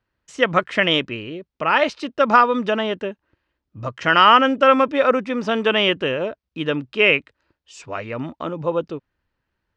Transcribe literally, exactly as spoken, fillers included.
तस्य भक्षणेऽपि प्रायश्चित्तभावं जनयत्, भक्षणानन्तरमपि अरुचिं सञ्जनयत्। इदं केक् स्वयम् अनुभवतु।